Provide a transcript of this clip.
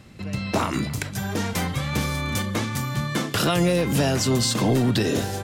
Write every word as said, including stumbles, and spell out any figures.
Bam. Prange versus Rudel.